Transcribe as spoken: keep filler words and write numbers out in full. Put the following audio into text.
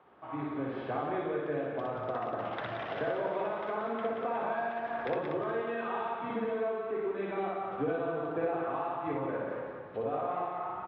इसमें शामिल रहते हैं पांच साल। अगर वो गलत काम करता है और बुराई में आपकी भी जो है उसके गुनेगार जो है ना मुब्तला आपकी हो रहे हैं। खुदा